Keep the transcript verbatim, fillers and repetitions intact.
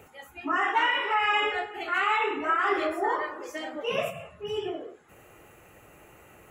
Mother hen and Lalu kissed Pilu.